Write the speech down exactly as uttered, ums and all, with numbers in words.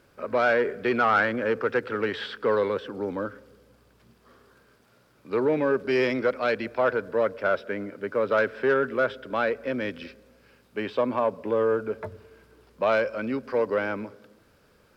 uh, by denying a particularly scurrilous rumor. The rumor being that I departed broadcasting because I feared lest my image be somehow blurred by a new program